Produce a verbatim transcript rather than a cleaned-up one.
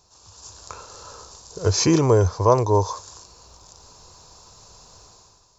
фильмы ван гог